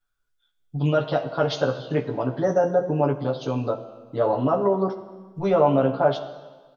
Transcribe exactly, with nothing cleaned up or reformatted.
Bunlar ke- karşı tarafı sürekli manipüle ederler. Bu manipülasyon da yalanlarla olur. Bu yalanların karşı